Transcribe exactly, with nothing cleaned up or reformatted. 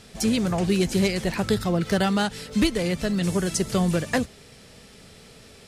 من عضوية هيئة الحقيقة والكرامة بداية من غرة سبتمبر.